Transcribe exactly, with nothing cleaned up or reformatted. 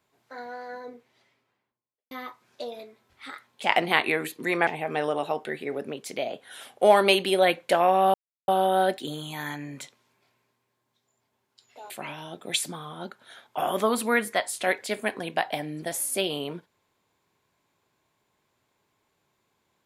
Um, cat and hat. Cat and hat. You remember I have my little helper here with me today. Or maybe like dog and dog. Frog or smog. All those words that start differently but end the same.